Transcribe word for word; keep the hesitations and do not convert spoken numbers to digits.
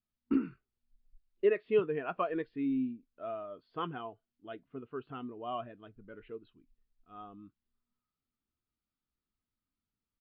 N X T on the other hand, I thought N X T uh, somehow, like for the first time in a while, had like the better show this week. Um,